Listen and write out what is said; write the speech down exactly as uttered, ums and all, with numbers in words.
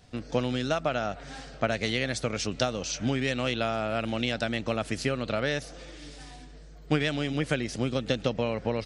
Con humildad para, para que lleguen estos resultados. Muy bien hoy la armonía también con la afición otra vez. Muy bien, muy, muy feliz, muy contento por, por los